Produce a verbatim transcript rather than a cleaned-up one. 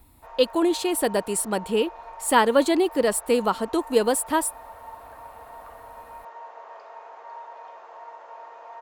एकोणीसशे सदतीस मध्ये सार्वजनिक रस्ते वाहतूक व्यवस्था